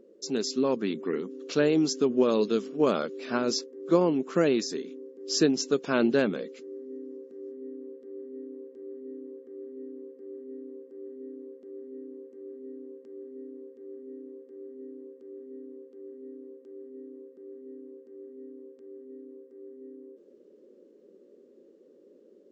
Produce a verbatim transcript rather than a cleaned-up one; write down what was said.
Business Lobby Group claims the world of work has gone crazy since the pandemic.